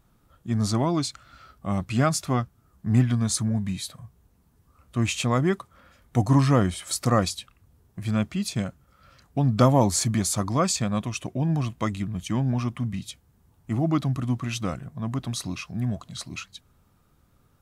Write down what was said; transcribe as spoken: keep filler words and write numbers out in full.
и называлось «Пьянство — медленное самоубийство». То есть человек, погружаясь в страсть винопития, он давал себе согласие на то, что он может погибнуть и он может убить. Его об этом предупреждали, он об этом слышал, не мог не слышать.